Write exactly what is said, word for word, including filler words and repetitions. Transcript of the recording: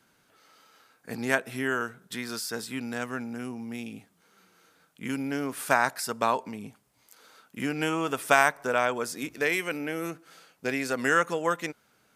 And yet here, Jesus says, you never knew me. You knew facts about me. You knew the fact that I was, they even knew that he's a miracle working.